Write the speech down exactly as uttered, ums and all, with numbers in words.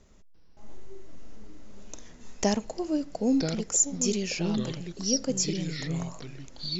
торговый комплекс дирижабль екатеринбург